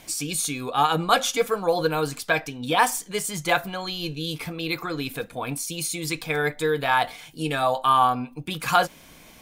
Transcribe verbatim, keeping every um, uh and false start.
Sisu, uh, a much different role than I was expecting. Yes, this is definitely the comedic relief at points. Sisu's a character that, you know, um, because